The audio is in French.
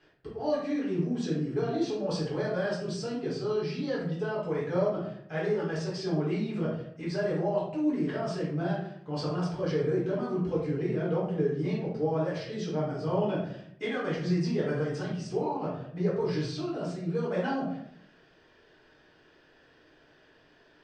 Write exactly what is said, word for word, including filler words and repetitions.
Procurez-vous ce livre-là. Allez sur mon site web, hein, c'est aussi simple que ça, j f guitare point com. Allez dans ma section livres et vous allez voir tous les renseignements concernant ce projet-là et comment vous le procurez. Hein, donc, le lien pour pouvoir l'acheter sur Amazon. Et là, ben, je vous ai dit, il y avait vingt-cinq histoires, mais il n'y a pas juste ça dans ce livre-là. Mais non!